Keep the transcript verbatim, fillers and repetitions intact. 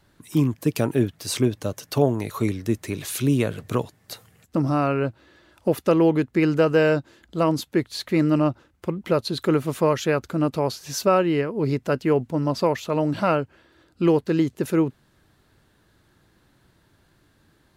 inte kan utesluta att Tong är skyldig till fler brott. De här ofta lågutbildade landsbygdskvinnorna plötsligt skulle få för sig att kunna ta sig till Sverige och hitta ett jobb på en massagesalong här låter lite för